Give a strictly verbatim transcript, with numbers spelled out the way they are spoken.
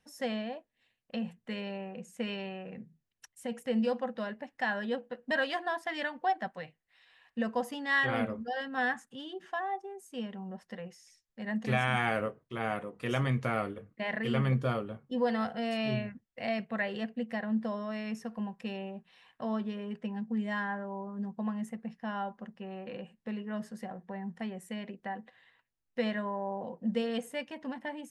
se, este, se, se extendió por todo el pescado. Ellos, pe- pero ellos no se dieron cuenta, pues. Lo cocinaron y todo Claro, lo demás y fallecieron los tres. Eran tres. claro, claro. Qué lamentable, qué Terrible. lamentable. Y bueno, eh, Sí. eh, por ahí explicaron todo eso, como que, oye, tengan cuidado, no coman ese pescado porque es peligroso, o sea, pueden fallecer y tal. Pero de ese que tú me estás